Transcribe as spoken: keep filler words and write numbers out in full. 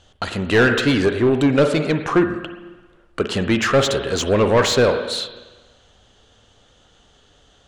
I can guarantee that he will do nothing imprudent, but can be trusted as one of ourselves.